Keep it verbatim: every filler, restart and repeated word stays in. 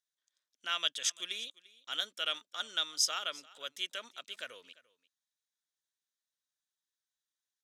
नाम चष्कुली अनन्तरम् अन्नं सारं क्वथितम् अपि करोमि।